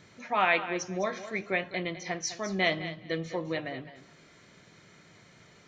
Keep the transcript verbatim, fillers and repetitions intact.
Pride was more frequent and intense for men than for women.